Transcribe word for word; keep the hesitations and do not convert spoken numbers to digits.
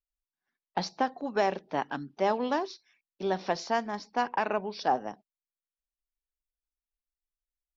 Està coberta amb teules i la façana està arrebossada.